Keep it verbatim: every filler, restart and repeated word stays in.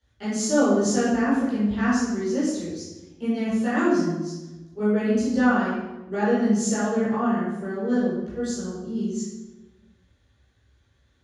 And so the South African passive resisters, in their thousands, were ready to die rather than sell their honour for a little personal ease.